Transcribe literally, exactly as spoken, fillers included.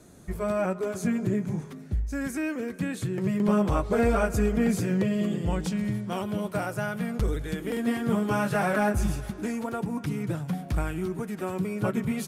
Sisi me kishi mi mama pe ati mi si mi mochi mamu kaza mi go de mi ninu Maserati. Do you wanna book it down? Can you put it on me? Not the beach.